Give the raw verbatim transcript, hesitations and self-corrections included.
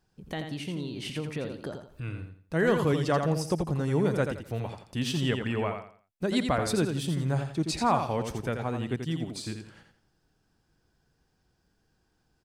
但迪士尼始终只有一个。嗯，但任何一家公司都不可能永远在顶峰吧，迪士尼也不例外。那一百岁的迪士尼呢，就恰好处在它的一个低谷期。